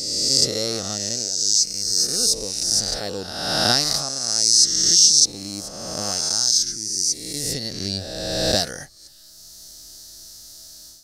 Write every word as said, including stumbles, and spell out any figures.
titled Nine Common Lies Christians Believe Why God Chooses Infinitely Better.